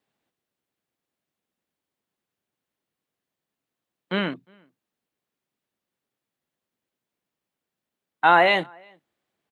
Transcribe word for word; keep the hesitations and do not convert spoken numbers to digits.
Hum. Ah, é?